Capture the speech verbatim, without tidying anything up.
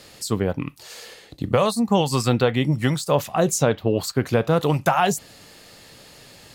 zu werden. Die Börsenkurse sind dagegen jüngst auf Allzeithochs geklettert und da ist